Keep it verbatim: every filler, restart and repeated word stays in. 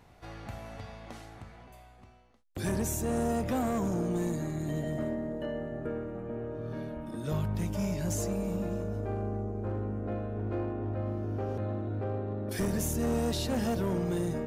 फिर से गाँव में लौटेगी हंसी, फिर से शहरों में